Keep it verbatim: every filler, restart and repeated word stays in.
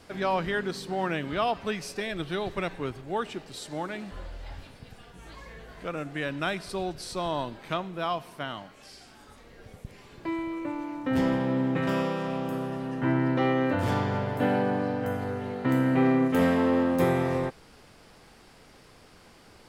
Have y'all here this morning? We all please stand as we open up with worship this morning. Going to be a nice old song, Come Thou Fount.